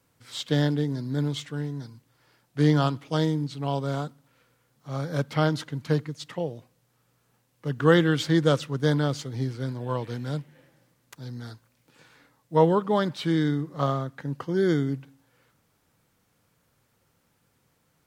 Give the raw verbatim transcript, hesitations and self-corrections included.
standing and ministering and being on planes and all that, uh, at times can take its toll. But greater is He that's within us than He's in the world. Amen? Amen. Well, we're going to uh, conclude